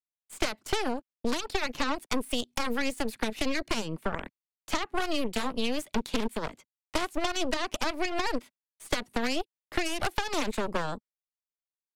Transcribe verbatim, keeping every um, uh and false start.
Step two, link your accounts and see every subscription you're paying for. Tap one you don't use and cancel it. That's money back every month. Step three, create a financial goal.